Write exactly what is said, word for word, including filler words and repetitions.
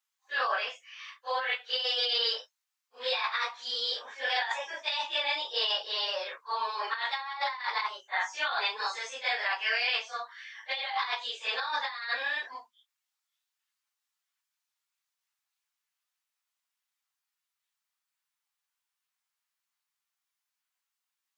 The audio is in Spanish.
Flores, porque, mira, aquí lo que pasa es que ustedes tienen eh, eh, como muy marcadas la, las estaciones, no sé si tendrá que ver eso, pero aquí se nos dan...